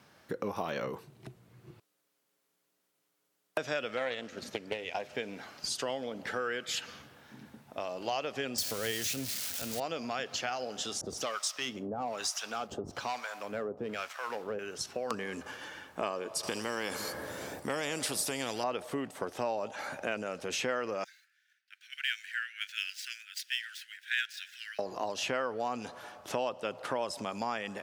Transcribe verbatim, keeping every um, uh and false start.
Ohio. I've had a very interesting day. I've been strongly encouraged, a lot of inspiration, and one of my challenges to start speaking now is to not just comment on everything I've heard already this forenoon. Uh, it's been very, very interesting and a lot of food for thought, and uh, to share the, the podium here with uh, some of the speakers we've had so far. I'll, I'll share one thought that crossed my mind.